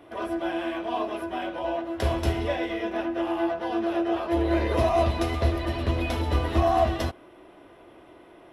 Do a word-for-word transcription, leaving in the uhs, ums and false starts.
Возьмемо, возьмемо, однієї не дамо, не дамо.